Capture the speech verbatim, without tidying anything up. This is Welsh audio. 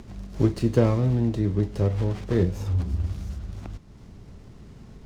Wyt ti dal yn mynd i fwyta'r holl beth?